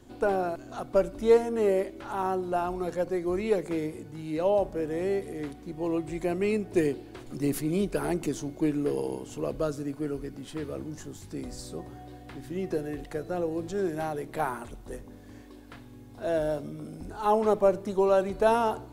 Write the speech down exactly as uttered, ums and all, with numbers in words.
Appartiene a una categoria che, di opere eh, tipologicamente definita anche su quello, sulla base di quello che diceva Lucio stesso, definita nel catalogo generale carte. Eh, ha una particolarità